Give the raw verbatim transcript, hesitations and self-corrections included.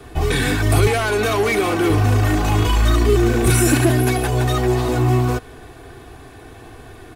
Oh, you already know what we gonna do.